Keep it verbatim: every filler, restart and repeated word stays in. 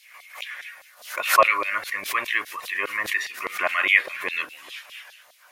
Caspárov ganó este encuentro y posteriormente se proclamaría campeón del mundo.